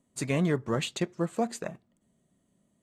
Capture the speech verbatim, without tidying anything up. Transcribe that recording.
Once again, your brush tip reflects that.